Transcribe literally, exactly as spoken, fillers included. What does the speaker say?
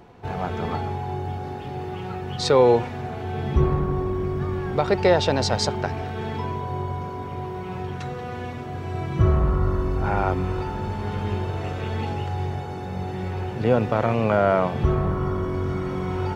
Tama, tama. So, bakit kaya siya nasasaktan? Um, Leon, parang... Uh,